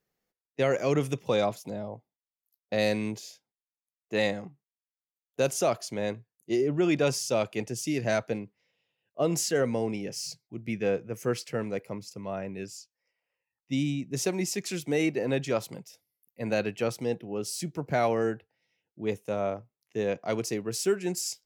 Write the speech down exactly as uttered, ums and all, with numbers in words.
They are out of the playoffs now. And damn, that sucks, man. It really does suck. And to see it happen, unceremonious would be the, the first term that comes to mind. Is the, the 76ers made an adjustment. And that adjustment was superpowered with uh, the, I would say, resurgence